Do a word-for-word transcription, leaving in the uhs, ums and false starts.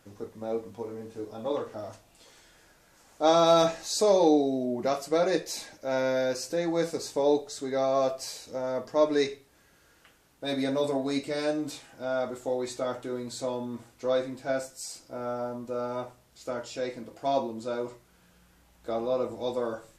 and whip them out and put them into another car. Uh, so that's about it. Uh, stay with us, folks. We got uh, probably maybe another weekend uh, before we start doing some driving tests and uh, start shaking the problems out. Got a lot of other